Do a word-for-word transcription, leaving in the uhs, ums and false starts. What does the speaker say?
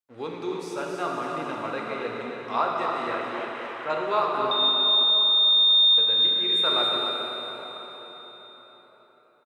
ಒಂದು ಸಣ್ಣ ಮಣ್ಣಿನ ಮಡಕೆಯನ್ನು ಆದ್ಯತೆಯಾಗಿ ಕರ್ವಾದಲ್ಲಿ ಇರಿಸಲಾಗುತ್ತದೆ.